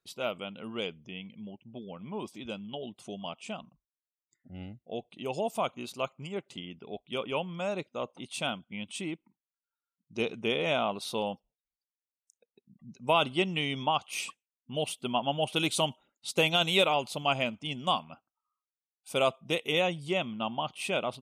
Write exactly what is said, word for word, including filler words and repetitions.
även Reading mot Bournemouth i den noll två matchen. Mm. Och jag har faktiskt lagt ner tid och jag, jag har märkt att i Championship det, det är alltså varje ny match måste man, man måste liksom stänga ner allt som har hänt innan. För att det är jämna matcher. Alltså